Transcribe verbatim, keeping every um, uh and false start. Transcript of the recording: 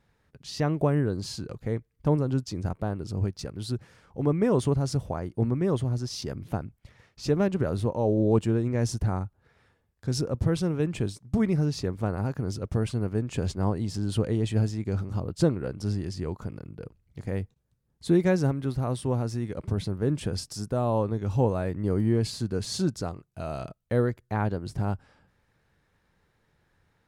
相关人士 ，OK， 通常就是警察办案的时候会讲，就是我们没有说他是怀疑，我们没有说他是嫌犯，嫌犯就表示说，哦，我觉得应该是他。可是 a person of interest 不一定他是嫌犯啊，他可能是 a person of interest， 然后意思是说，哎，也许他是一个很好的证人，这是也是有可能的 ，OK。所以一开始他们就是他说他是一个 a person of interest， 直到那个后来纽约市的市长呃 Eric Adams 他